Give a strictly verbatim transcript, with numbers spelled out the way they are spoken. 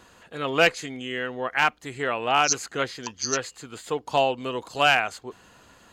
an election year, and we're apt to hear a lot of discussion addressed to the so-called middle class.